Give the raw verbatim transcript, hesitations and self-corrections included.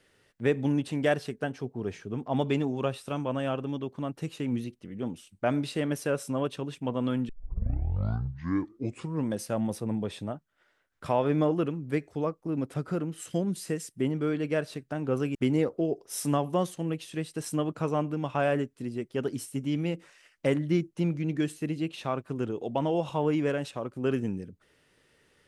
Ve bunun için gerçekten çok uğraşıyordum. Ama beni uğraştıran, bana yardımı dokunan tek şey müzikti, biliyor musun? Ben bir şeye mesela sınava çalışmadan önce otururum mesela masanın başına. Kahvemi alırım ve kulaklığımı takarım. Son ses beni böyle gerçekten gaza get- beni o sınavdan sonraki süreçte sınavı kazandığımı hayal ettirecek ya da istediğimi elde ettiğim günü gösterecek şarkıları, o bana o havayı veren şarkıları dinlerim.